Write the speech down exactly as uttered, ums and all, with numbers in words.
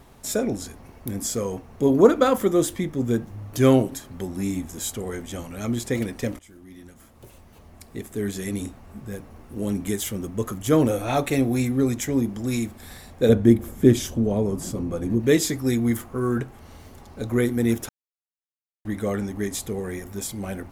settles it. And so, but what about for those people that don't believe the story of Jonah? I'm just taking a temperature reading of if there's any that one gets from the book of Jonah. How can we really truly believe that a big fish swallowed somebody? Well, basically, we've heard a great many of times regarding the great story of this minor